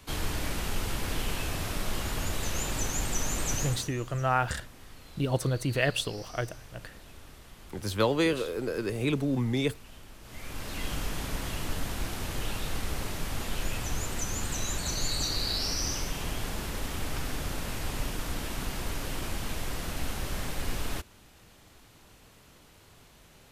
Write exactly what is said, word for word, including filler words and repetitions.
sturen naar die alternatieve App Store uiteindelijk. Het is wel weer een, een heleboel meer.